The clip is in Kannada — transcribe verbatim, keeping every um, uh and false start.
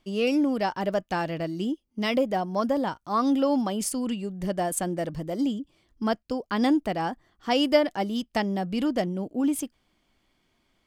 ಏಳುನೂರ ಅರವತ್ತಾರರಲ್ಲಿ ನಡೆದ ಮೊದಲ ಆಂಗ್ಲೋ-ಮೈಸೂರು ಯುದ್ಧದ ಸಂದರ್ಭದಲ್ಲಿ ಮತ್ತು ಅನಂತರ ಹೈದರ್ ಅಲಿ ತನ್ನ ಬಿರುದನ್ನು ಉಳಿಸಿಕೊಂಡಿದ್ದನು.